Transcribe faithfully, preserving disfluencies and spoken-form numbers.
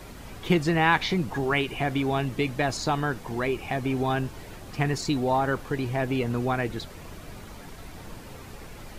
Kids in Action, great heavy one. Big Best Summer, great heavy one. Tennessee Water, pretty heavy. And the one I just